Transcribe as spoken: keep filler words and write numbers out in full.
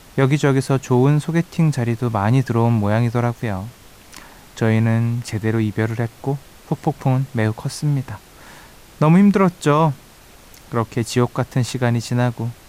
여기저기서 좋은 소개팅 자리도 많이 들어온 모양이더라고요. 저희는 제대로 이별을 했고 후폭풍은 매우 컸습니다. 너무 힘들었죠. 그렇게 지옥 같은 시간이 지나고